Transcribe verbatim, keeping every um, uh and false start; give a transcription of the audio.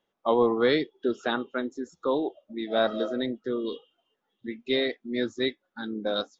our way to San Francisco, we were listening to reggae music and uh,